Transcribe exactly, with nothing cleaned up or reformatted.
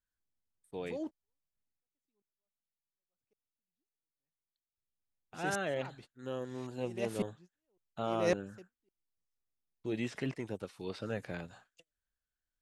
Foi. Voltou. Ah, é. Sabe? Não, não sabia, não. Ah, né? Por isso que ele tem tanta força, né, cara?